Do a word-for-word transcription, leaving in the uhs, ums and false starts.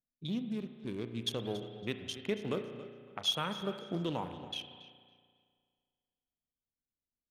Ien directeur dy't sawol wittenskiplik as saaklik ûnderlein is.